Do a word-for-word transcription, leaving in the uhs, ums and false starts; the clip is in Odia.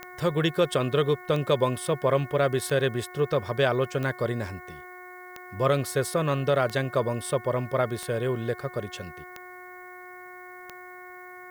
ଗ୍ରନ୍ଥଗୁଡ଼ିକ ଚନ୍ଦ୍ରଗୁପ୍ତଙ୍କ ବଂଶ ପରମ୍ପରା ବିଷୟରେ ବିସ୍ତୃତ ଭାବେ ଆଲୋଚନା କରିନାହାନ୍ତି, ବରଂ ଶେଷ ନନ୍ଦ ରାଜାଙ୍କ ବଂଶ ପରମ୍ପରା ବିଷୟରେ ଉଲ୍ଲେଖ କରିଛନ୍ତି ।